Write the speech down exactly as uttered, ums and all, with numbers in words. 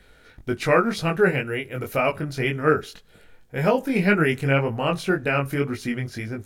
The Chargers' Hunter Henry and the Falcons' Hayden Hurst. A healthy Henry can have a monster downfield receiving season